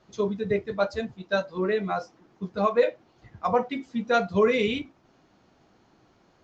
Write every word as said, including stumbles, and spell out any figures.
ছবিতে দেখতে পাচ্ছেন ফিতা ধরে মাস্ক খুলতে হবে। আবার ঠিক ফিতা ধরেই